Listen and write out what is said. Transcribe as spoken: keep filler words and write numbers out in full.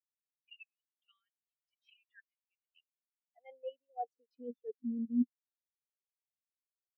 to change our community. And then maybe once we change the community,